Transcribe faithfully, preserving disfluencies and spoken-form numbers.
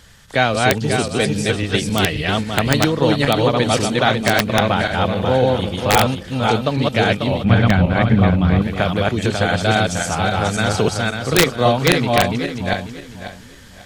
ก้าวสูงที่สุดเป็นสถิติใหม่ทำให้ยุโรปกลับมาเป็นศูนย์กลางการระบาดของโรคอีกครั้งจนต้องมีการออกมาตรการใหม่นะครับและผู้เชี่ยวชาญด้านสาธารณสุขเรียกร้องให้มีการนิ